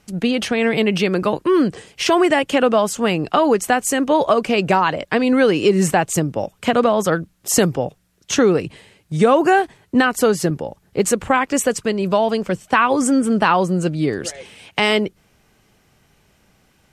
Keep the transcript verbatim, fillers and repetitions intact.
be a trainer in a gym and go, mm, show me that kettlebell swing. Oh, it's that simple? Okay, got it. I mean, really, it is that simple. Kettlebells are simple, truly. Yoga, not so simple. It's a practice that's been evolving for thousands and thousands of years. Right. And